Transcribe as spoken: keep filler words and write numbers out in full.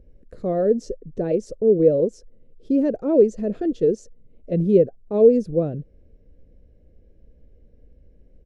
Cards, dice, or wheels, he had always had hunches, and he had always won.